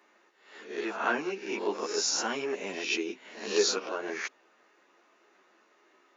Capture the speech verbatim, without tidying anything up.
If only people put the same energy and discipline and